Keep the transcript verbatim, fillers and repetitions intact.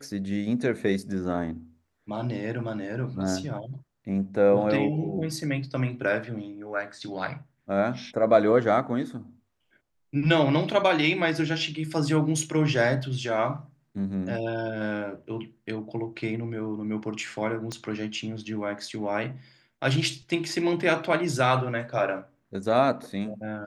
e de interface design, Maneiro, maneiro. né? Assim, ó. Eu Então tenho um eu, conhecimento também prévio em U X e U I. é, trabalhou já com isso? Não, não trabalhei, mas eu já cheguei a fazer alguns projetos já. Uhum, É, eu, eu coloquei no meu, no meu portfólio alguns projetinhos de U X e U I. A gente tem que se manter atualizado, né, cara? exato, sim.